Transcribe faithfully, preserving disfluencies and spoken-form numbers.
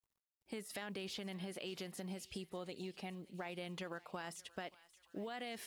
his foundation and his agents and his people that you can write in to request. But what if